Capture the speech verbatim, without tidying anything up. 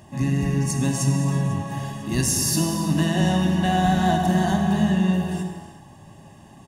ግዝ በስውር የሱ ነውና ተአምር